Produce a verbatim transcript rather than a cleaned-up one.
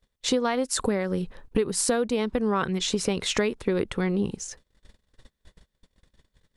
She alighted squarely, but it was so damp and rotten that she sank straight through it to her knees.